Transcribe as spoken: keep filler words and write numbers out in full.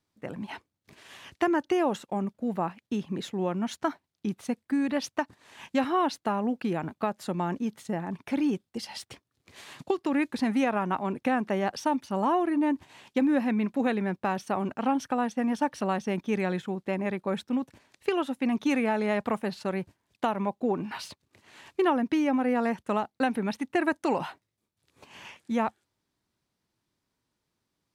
Tämä teos on kuva ihmisluonnosta, itsekkyydestä ja haastaa lukijan katsomaan itseään kriittisesti. Kulttuuri Ykkösen vieraana on kääntäjä Sampsa Laurinen ja myöhemmin puhelimen päässä on ranskalaiseen ja saksalaiseen kirjallisuuteen erikoistunut filosofinen kirjailija ja professori Tarmo Kunnas. Minä olen Pia-Maria Lehtola. Lämpimästi tervetuloa. Ja